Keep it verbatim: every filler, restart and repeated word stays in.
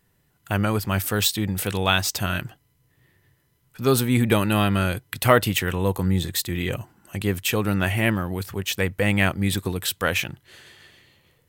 I met with my first student for the last time. For those of you who don't know, I'm a guitar teacher at a local music studio. I give children the hammer with which they bang out musical expression.